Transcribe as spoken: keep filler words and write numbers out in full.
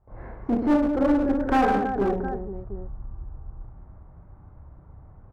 Сейчас просто сказочная.